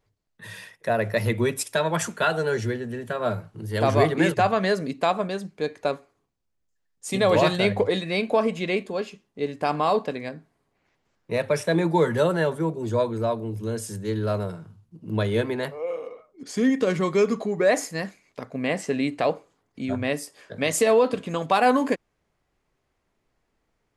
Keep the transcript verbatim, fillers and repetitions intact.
Cara, carregou e disse que tava machucado, né? O joelho dele tava. É o Tava, joelho e mesmo? tava mesmo, e tava mesmo, pior que tava. Sim, Que né? Hoje dó, ele nem, co- cara. ele nem corre direito hoje. Ele tá mal, tá ligado? É, parece que tá meio gordão, né? Eu vi alguns jogos lá, alguns lances dele lá na, no Miami, né? Sim, tá jogando com o Messi, né? Tá com o Messi ali e tal. E o Tá. Messi. Messi é outro que não para nunca.